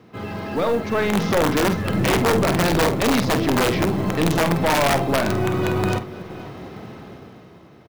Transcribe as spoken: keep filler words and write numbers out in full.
Well-trained soldiers able to handle any situation in some far-off land.